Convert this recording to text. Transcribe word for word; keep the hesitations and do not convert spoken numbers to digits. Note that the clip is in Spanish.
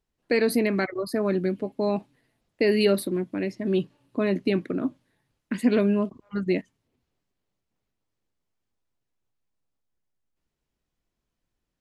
pero sin embargo se vuelve un poco tedioso, me parece a mí, con el tiempo, ¿no? Hacer lo mismo todos los días.